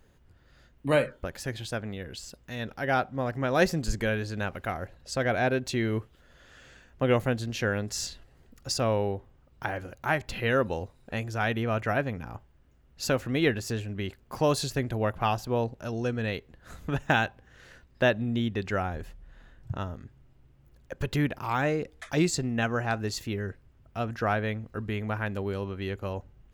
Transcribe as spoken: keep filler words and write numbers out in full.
Right. Like six or seven years. And I got my, like my license is good. I just didn't have a car. So I got added to my girlfriend's insurance. So I have I have terrible anxiety about driving now. So for me, your decision would be closest thing to work possible. Eliminate that that need to drive. Um, but dude, I I used to never have this fear of driving or being behind the wheel of a vehicle.